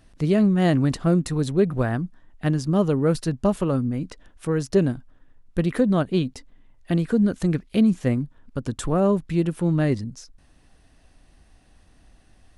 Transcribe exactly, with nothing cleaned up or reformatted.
The young man went home to his wigwam, and his mother roasted buffalo meat for his dinner, but he could not eat, and he could not think of anything but the twelve beautiful maidens.